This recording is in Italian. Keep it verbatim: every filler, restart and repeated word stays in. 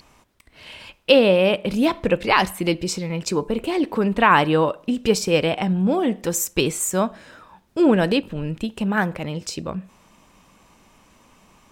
e riappropriarsi del piacere nel cibo, perché al contrario il piacere è molto spesso uno dei punti che manca nel cibo.